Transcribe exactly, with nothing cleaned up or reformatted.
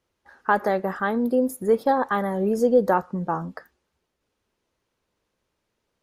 Hat der Geheimdienst sicher eine riesige Datenbank.